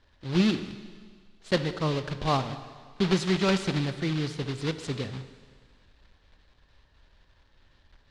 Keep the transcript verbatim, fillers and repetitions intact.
"We," said Nicola Caparra, who was rejoicing in the free use of his lips again.